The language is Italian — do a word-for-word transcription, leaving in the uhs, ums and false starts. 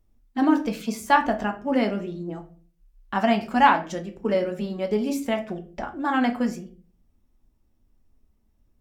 La morte è fissata tra Pula e Rovigno. Avrai il coraggio di Pula e Rovigno e dell'Istria tutta, ma non è così.